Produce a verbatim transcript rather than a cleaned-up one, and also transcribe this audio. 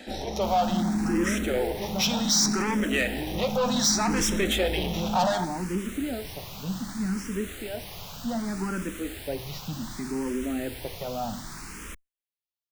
Putovali púšťou, žili skromne, neboli zabezpečení, ale... Desde criança, desde criança, desde criança. E aí agora, depois que o pai disse tudo, chegou uma época que ela